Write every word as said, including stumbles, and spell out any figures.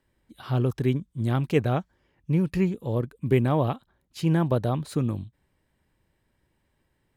ᱦᱟᱞᱚᱛ ᱨᱮᱧ ᱧᱟᱢᱠᱮᱫᱟ ᱱᱤᱣᱴᱨᱤᱚᱨᱜ ᱵᱮᱱᱟᱣᱟᱜ ᱪᱤᱱᱟᱵᱟᱫᱟᱢ ᱥᱩᱱᱩᱢ ᱾